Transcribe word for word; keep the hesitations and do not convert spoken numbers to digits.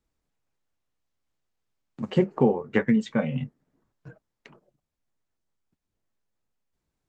結構逆に近いね。